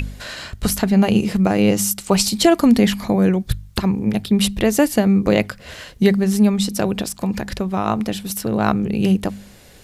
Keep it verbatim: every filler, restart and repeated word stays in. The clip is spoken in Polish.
postawiona i chyba jest właścicielką tej szkoły lub tam jakimś prezesem, bo jak jakby z nią się cały czas kontaktowałam, też wysyłałam jej to